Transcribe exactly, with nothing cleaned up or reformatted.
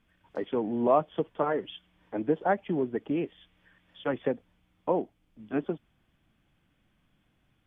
I saw lots of tires, and this actually was the case. So I said, oh, this is